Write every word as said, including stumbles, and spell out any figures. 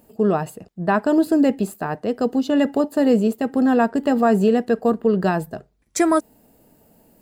periculoase. Dacă nu sunt depistate, căpușele pot să reziste până la câteva zile pe corpul gazdă. Ce mă